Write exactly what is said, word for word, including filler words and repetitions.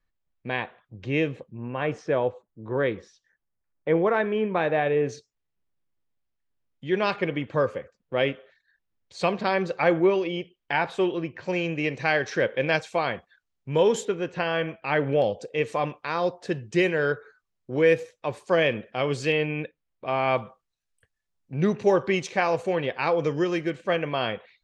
Matt, give myself grace. And what I mean by that is you're not going to be perfect, right? Sometimes I will eat absolutely clean the entire trip, and that's fine. Most of the time I won't. If I'm out to dinner with a friend, I was in uh, Newport Beach, California, out with a really good friend of mine.